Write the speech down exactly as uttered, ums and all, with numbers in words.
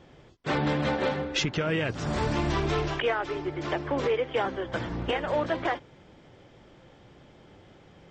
Şikayət. Qiyabi idi bizdə, pul verib yazırdıq. Yəni orada təs